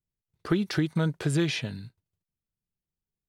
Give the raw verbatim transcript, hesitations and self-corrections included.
Pre-treatment position.